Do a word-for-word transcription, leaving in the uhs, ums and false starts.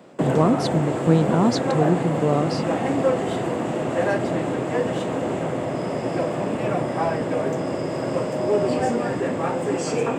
Once, when the queen asked her looking-glass,